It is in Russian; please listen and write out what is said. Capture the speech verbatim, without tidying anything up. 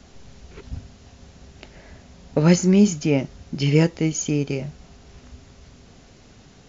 возмездие девятая серия